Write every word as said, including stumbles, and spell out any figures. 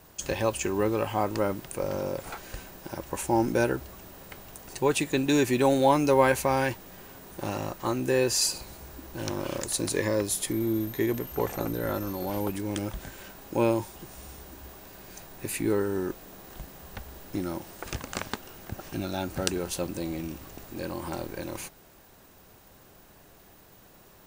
that helps your regular hard drive uh, uh, perform better. So what you can do if you don't want the Wi-Fi uh, on this, uh, since it has two gigabit ports on there, I don't know why would you want to. Well, if you're, you know, in a LAN party or something and they don't have enough